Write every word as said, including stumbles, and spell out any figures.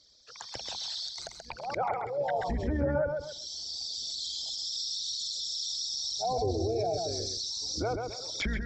Ja, you see that? Out of the way out there. That's too